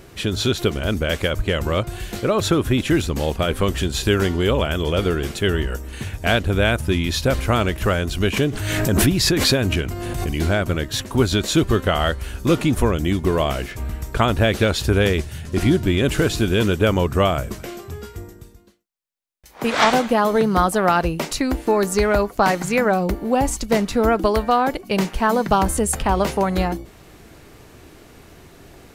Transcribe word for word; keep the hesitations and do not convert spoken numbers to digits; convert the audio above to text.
system and backup camera. It also features the multi-function steering wheel and leather interior. Add to that the Steptronic transmission and V six engine, and you have an exquisite supercar looking for a new garage. Contact us today if you'd be interested in a demo drive. The Auto Gallery Maserati, two four zero five zero West Ventura Boulevard in Calabasas, California.